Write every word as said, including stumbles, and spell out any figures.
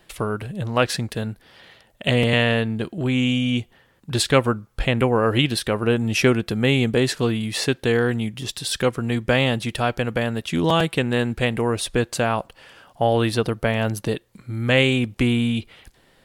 in Lexington, and we discovered Pandora, or he discovered it, and he showed it to me, and basically you sit there and you just discover new bands. You type in a band that you like, and then Pandora spits out all these other bands that may be